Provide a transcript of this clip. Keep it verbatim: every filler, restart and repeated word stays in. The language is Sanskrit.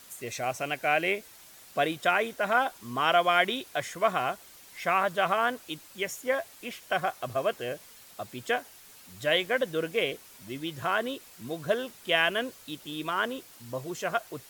अस्य शासनकाले परिचायितः मारवाड़ी अश्वः शाहजहान् इत्यस्य इष्टः अभवत्, अपि च जयगढ् दुर्गे विविधानि मुघल् क्यानन् इतीमानि बहुशः उत्थितानि।